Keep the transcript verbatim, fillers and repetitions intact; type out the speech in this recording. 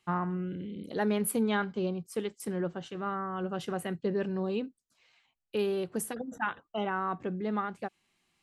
um, la mia insegnante che a inizio lezione lo faceva, lo faceva sempre per noi e questa cosa era problematica.